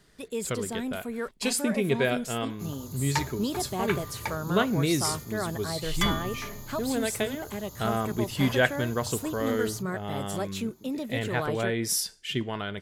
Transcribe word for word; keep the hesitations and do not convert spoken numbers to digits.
is totally designed for your just thinking about um, musicals. Need a bed that's firmer Les or softer was, on was either huge. Side. Helps you, when that came out? At a comfortable um, with Hugh Jackman, Russell Crowe, um, let you Anne Hathaway's. She won an